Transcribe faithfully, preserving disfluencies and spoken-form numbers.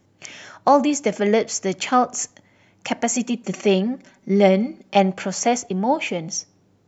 All this develops the child's capacity to think, learn, and process emotions.